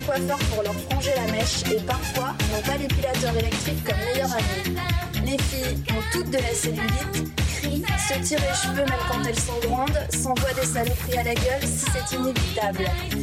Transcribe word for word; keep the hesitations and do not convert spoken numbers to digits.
coiffeurs pour leur ronger la mèche et parfois n'ont pas l'épilateur électrique comme meilleur ami. Les filles ont toutes de la cellulite, crient, se tirent les cheveux même quand elles sont grandes, s'envoient des saloperies à la gueule si c'est inévitable.